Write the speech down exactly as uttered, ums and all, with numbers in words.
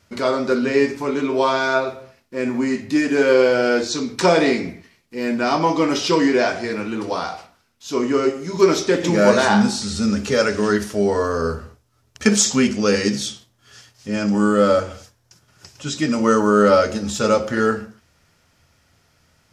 Got on the lathe for a little while, and we did uh, some cutting, and I'm going to show you that here in a little while. So you're you're going to stay tuned hey guys, for that. And this is in the category for pipsqueak lathes, and we're uh, just getting to where we're uh, getting set up here.